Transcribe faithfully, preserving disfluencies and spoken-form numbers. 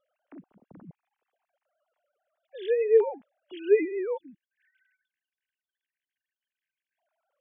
Живем, живем.